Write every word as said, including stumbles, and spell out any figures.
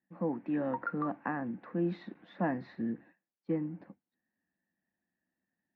后第二颗按推算时间